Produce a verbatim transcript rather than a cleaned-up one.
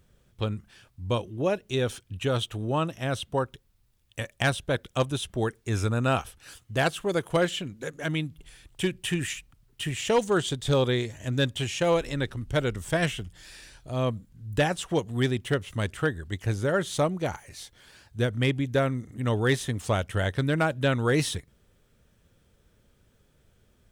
But what if just one aspect aspect of the sport isn't enough? That's where the question, I mean, to to to show versatility and then to show it in a competitive fashion, uh, that's what really trips my trigger, because there are some guys that may be done, you know, racing flat track, and they're not done racing.